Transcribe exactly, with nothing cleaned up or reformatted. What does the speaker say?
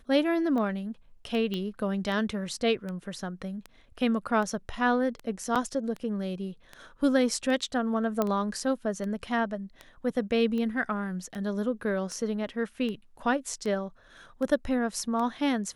Later in the morning, Katie, going down to her stateroom for something, came across a pallid, exhausted-looking lady who lay stretched on one of the long sofas in the cabin, with a baby in her arms and a little girl sitting at her feet, quite still, with a pair of small hands